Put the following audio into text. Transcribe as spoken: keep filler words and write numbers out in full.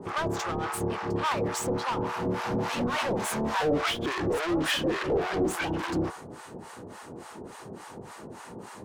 restaurants, and tire supply. The idols have maintenance and theft.